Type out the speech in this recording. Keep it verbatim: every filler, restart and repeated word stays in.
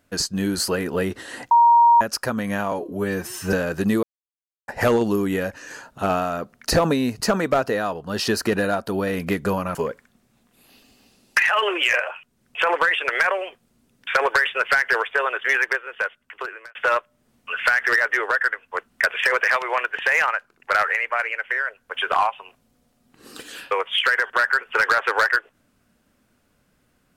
this news lately. That's coming out with uh, the new Hallelujah. Uh, tell me, tell me about the album. Let's just get it out the way and get going on foot. Hallelujah. Celebration of metal. Celebration of the fact that we're still in this music business that's completely messed up. And the fact that we got to do a record and got to say what the hell we wanted to say on it without anybody interfering, which is awesome. So it's a straight up record. It's an aggressive record.